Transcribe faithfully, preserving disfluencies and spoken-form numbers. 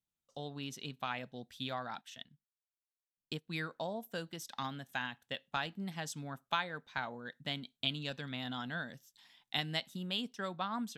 always a viable P R option. If we are all focused on the fact that Biden has more firepower than any other man on earth, and that he may throw bombs